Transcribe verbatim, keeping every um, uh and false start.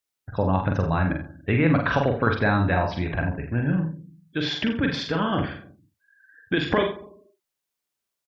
I call an offensive lineman. They gave him a couple first down, Dallas to be a penalty. I know. Just stupid stuff. This pro